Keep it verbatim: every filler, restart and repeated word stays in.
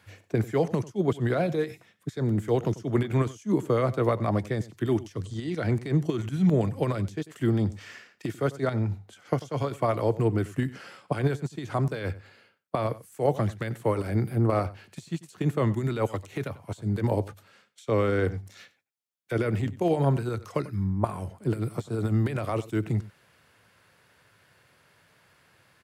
Den fjortende oktober, som jo er i dag, for eksempel den fjortende oktober nitten syvogfyrre, der var den amerikanske pilot Chuck Yeager, han gennembrød lydmuren under en testflyvning. Det er første gang så, så høj fart opnået med et fly, og han er sådan set ham, der var foregangsmand for, eller han, han var det sidste trin, før man begyndte at lave raketter og sende dem op. Så øh, der er lavet en hel bog om ham, der hedder Kold Marv, eller også hedder den Mænd og Rette Støbning.